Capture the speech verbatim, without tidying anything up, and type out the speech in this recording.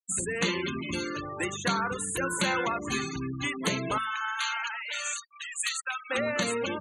sei deixar o seu céu azul e tem mais. Exista mesmo